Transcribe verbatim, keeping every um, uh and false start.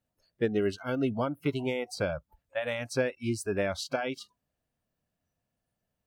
then there is only one fitting answer. That answer is that our state